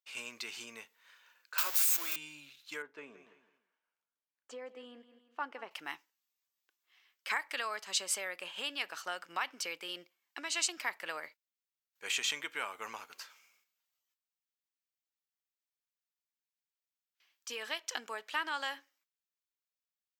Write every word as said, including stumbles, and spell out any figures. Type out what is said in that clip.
Hain de hine. Cad fwy Yerdeen. Yerdeen, fan gavekme. Carcalor tá sé séra go héine go chlog maidin Yerdeen a me sé sin carcalor. Be sé sin go beag ar magad. Dírit an bord planála.